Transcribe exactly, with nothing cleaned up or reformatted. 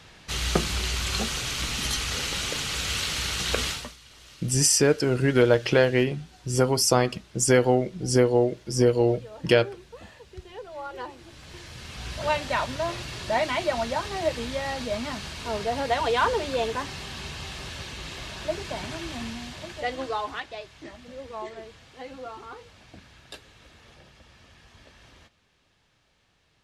dix-sept rue de la Clairée, zéro cinq, zéro zéro zéro Gap. Quan trọng đó, để nãy giờ ngoài gió nó bị vàng ha. Ừ, để thôi để ngoài gió nó bị vàng ta. Lấy cái cạn đó mình lên Google hả chị? Lên Google đi, lên Google hả?